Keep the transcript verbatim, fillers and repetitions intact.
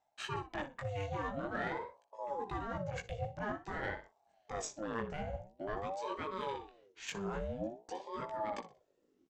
तस्मात् मम जीवने शान्तिः भवतु।